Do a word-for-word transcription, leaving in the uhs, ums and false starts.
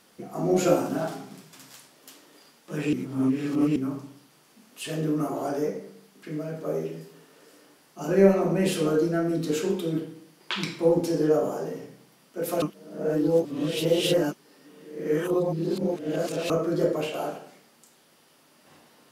A Mosana, paesino, essendo una valle, prima del paese, avevano messo la dinamite sotto il, il ponte della valle per far proprio di passare.